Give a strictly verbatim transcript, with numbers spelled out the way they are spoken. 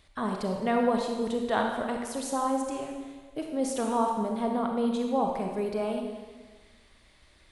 I don't know what you would have done for exercise, dear, if Mister Hoffman had not made you walk every day.